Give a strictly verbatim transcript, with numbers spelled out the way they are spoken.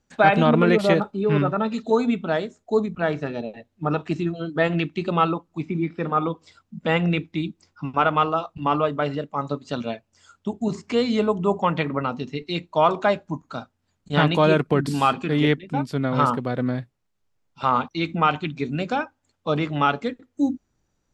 आप एक्सपायरी में तो नॉर्मल ये एक शेयर। बताना ये होता हम्म। था ना कि कोई भी प्राइस कोई भी प्राइस अगर है, मतलब किसी भी बैंक निफ्टी का मान लो, किसी भी एक शेयर मान लो, बैंक निफ्टी हमारा मान लो मान लो आज बाईस हजार पाँच सौ पे चल रहा है, तो उसके ये लोग दो कॉन्ट्रैक्ट बनाते थे, एक कॉल का एक पुट का, हाँ, यानी कि कॉलर एक पुट्स, मार्केट ये गिरने का। सुना हुआ हाँ इसके बारे में। हाँ, एक मार्केट गिरने का और एक मार्केट